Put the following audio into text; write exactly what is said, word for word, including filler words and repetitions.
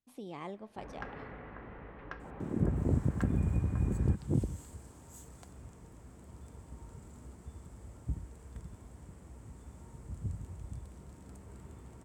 si algo fallaba.